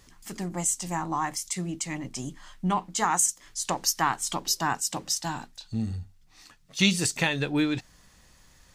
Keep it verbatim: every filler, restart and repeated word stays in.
for the rest of our lives to eternity, not just stop, start, stop, start, stop, start. Mm. Jesus came that we would